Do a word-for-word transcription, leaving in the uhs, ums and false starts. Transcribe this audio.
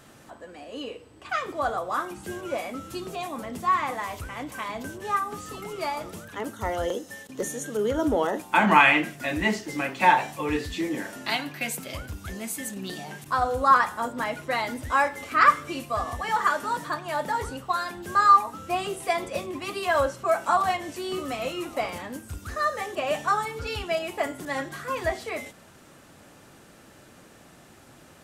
好的没？看过了汪星人，今天我们再来谈谈喵星人。I'm Carly. This is Louis L'Amour. I'm Ryan, and this is my cat, Otis Junior I'm Kristen, and this is Mia. A lot of my friends are cat people. 我有好多朋友都喜欢猫。They sent in videos for O M G 美语 fans. 他们给 O M G 美语粉丝们拍了视频。